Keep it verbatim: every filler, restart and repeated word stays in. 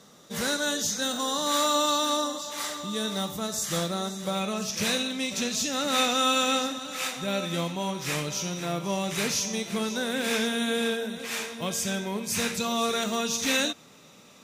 فرشته هاش یه نفس دارن براش کل میکشن، دریا موجاشو نوازش میکنه، آسمون ستاره هاش کل